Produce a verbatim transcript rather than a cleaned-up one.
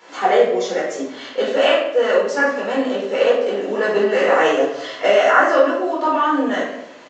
حالات وشلاتين. الفئات وبسبب كمان الفئات الاولى بالرعايه. آه عايزه اقول لكم طبعا